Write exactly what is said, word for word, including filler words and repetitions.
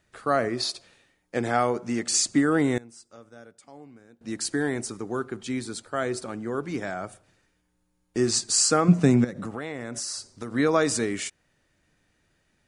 Christ, and how the experience of that atonement, the experience of the work of Jesus Christ on your behalf, is something that grants the realization